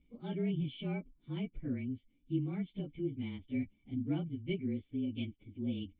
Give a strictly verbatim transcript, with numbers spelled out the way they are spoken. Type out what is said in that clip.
Uttering his sharp, high purrings, he marched up to his master and rubbed vigorously against his leg,